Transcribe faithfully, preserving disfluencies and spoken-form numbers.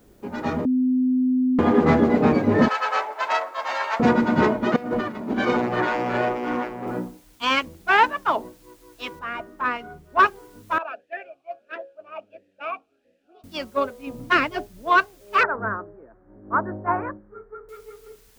And furthermore, if I find one spot of dirt in this house when I get back, he is going to be minus one cat around here. Understand?